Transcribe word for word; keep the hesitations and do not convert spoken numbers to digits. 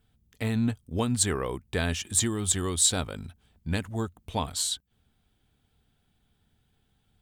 N one zero dash zero zero seven Network Plus.